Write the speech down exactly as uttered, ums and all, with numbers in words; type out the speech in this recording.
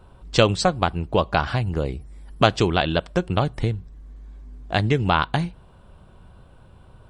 Trông sắc mặt của cả hai người, bà chủ lại lập tức nói thêm: à, nhưng mà ấy,